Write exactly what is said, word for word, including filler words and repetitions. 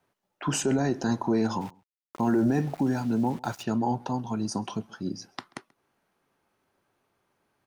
Tout cela est incohérent, quand le même gouvernement affirme entendre les entreprises.